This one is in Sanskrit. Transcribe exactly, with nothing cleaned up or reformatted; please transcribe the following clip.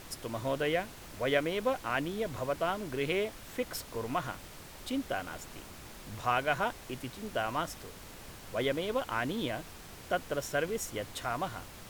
अस्तु महोदय वयमेव आनीय भवतां गृहे फिक्स् कुर्मः चिन्ता नास्ति भागः इति चिन्ता मास्तु वयमेव आनीय तत्र सर्विस् यच्छामः